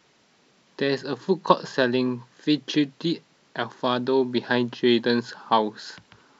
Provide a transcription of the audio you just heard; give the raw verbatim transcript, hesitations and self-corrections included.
there is a food court selling Fettuccine Alfredo behind Jayden's house